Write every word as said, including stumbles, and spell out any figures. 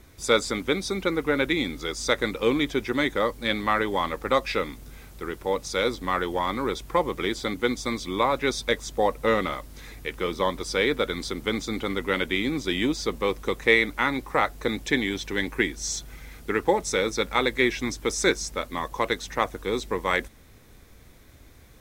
says Saint Vincent and the Grenadines is second only to Jamaica in marijuana production. The report says marijuana is probably Saint Vincent's largest export earner. It goes on to say that in Saint Vincent and the Grenadines, the use of both cocaine and crack continues to increase. The report says that allegations persist that narcotics traffickers provide